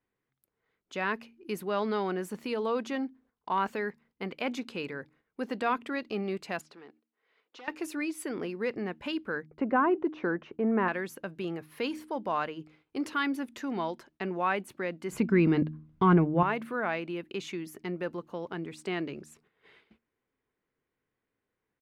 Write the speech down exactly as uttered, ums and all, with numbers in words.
Jack is well known as a theologian, author, and educator with a doctorate in New Testament. Jack has recently written a paper to guide the church in matters of being a faithful body in times of tumult and widespread disagreement on a wide variety of issues and biblical understandings.